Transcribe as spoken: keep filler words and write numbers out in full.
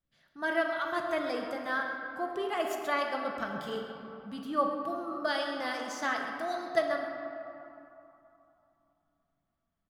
ꯃꯔꯝ ꯑꯃꯠꯇ ꯂꯩꯇꯅ ꯀꯣꯄꯤꯔꯥꯏꯠ ꯁ꯭ꯇ꯭ꯔꯥꯏꯛ ꯑꯃ ꯐꯪꯈꯤ꯫ ꯚꯤꯗꯤꯑꯣ ꯄꯨꯝꯕ ꯑꯩꯅ ꯏꯁꯥ ꯏꯇꯣꯝꯇꯅ